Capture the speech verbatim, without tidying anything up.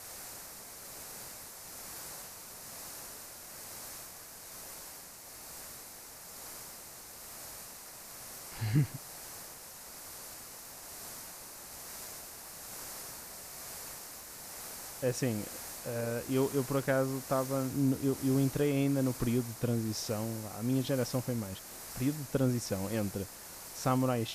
É assim, uh, eu, eu por acaso estava, eu, eu entrei ainda no período de transição, a minha geração foi mais, período de transição entre Samurai